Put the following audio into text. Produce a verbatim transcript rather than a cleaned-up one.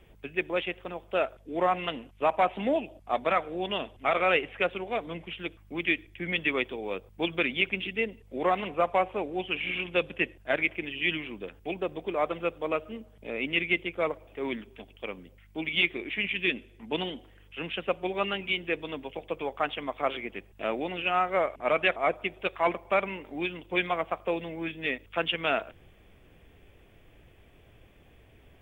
Бізде былайша айтқан уақытта уранның запасы мол, а бірақ оны ары қарай іске асыруға мүмкіншілік өте төмен деп айтуға болады. Бұл бір. Екіншіден, уранның запасы осы жүз жылда бітеді, әрі кеткенде жүз елу жылда. Бұл да бүкіл адамзат баласын энергетикалық тәуелділіктен құтқара алмайды. Бұл екі. Үшіншіден, бұның жұмыс жасап болғаннан кейін де бұны тоқтатуға қаншама қаржы кетеді. Оның жаңағы радиоактивті қалдықтарын өзін қоймаға сақтауының өзіне қаншама